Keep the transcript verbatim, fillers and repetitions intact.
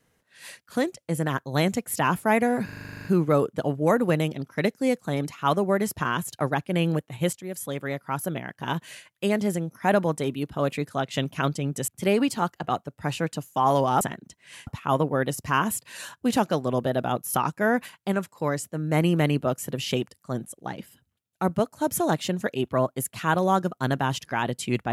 Clint is an Atlantic staff writer who wrote the award-winning and critically acclaimed How the Word Is Passed, A Reckoning with the History of Slavery Across America, and his incredible debut poetry collection, Counting Dis- Today we talk about the pressure to follow up and How the Word Is Passed. We talk a little bit about soccer and, of course, the many, many books that have shaped Clint's life. Our book club selection for April is Catalog of Unabashed Gratitude by